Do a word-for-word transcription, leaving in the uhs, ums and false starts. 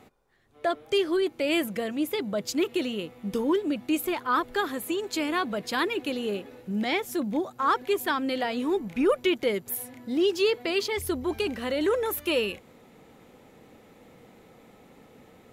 तपती हुई तेज गर्मी से बचने के लिए, धूल मिट्टी से आपका हसीन चेहरा बचाने के लिए मैं सुब्बू आपके सामने लाई हूँ ब्यूटी टिप्स। लीजिए पेश है सुब्बू के घरेलू नुस्खे।